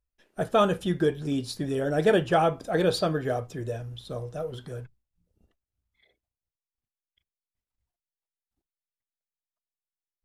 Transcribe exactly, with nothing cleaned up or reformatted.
I found a few good leads through there, and I got a job. I got a summer job through them, so that was good.